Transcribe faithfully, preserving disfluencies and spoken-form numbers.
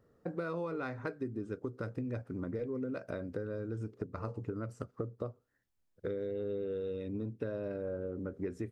بقى هو اللي هيحدد اذا كنت هتنجح في المجال ولا لا. انت لازم تبقى حاطط لنفسك خطة، آه، ان انت ما تجازفش